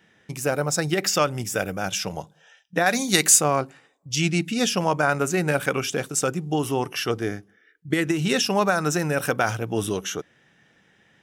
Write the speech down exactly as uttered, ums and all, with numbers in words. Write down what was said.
میگذره، مثلا یک سال میگذره بر شما. در این یک سال جی دی پی شما به اندازه نرخ رشد اقتصادی بزرگ شده، بدهی شما به اندازه نرخ بهره بزرگ شده.